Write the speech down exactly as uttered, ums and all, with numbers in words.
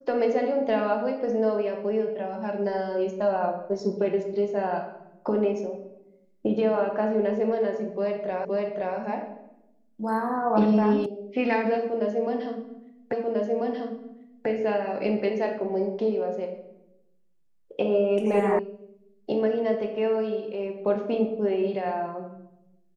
me salió un trabajo y pues no había podido trabajar nada y estaba pues súper estresada con eso. Y llevaba casi una semana sin poder, traba- poder trabajar. Wow, bastante. Y sí, la verdad fue una semana, fue una semana pesada en pensar como en qué iba a hacer. Eh, pero Claro. imagínate que hoy eh, por fin pude ir a,